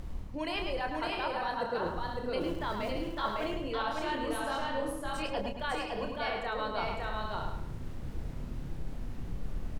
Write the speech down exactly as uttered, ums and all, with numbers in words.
ਹੁਣੇ ਮੇਰਾ ਖਾਤਾ ਬੰਦ ਕਰੋ, ਨਹੀਂ ਤਾਂ ਮੈਂ ਆਪਣੀ ਨਿਰਾਸ਼ਾ ਨੂੰ ਸਭ ਦੇ ਅਧਿਕਾਰੀ ਅਧਿਕਾਰ ਜਾਵਾਂਗਾ।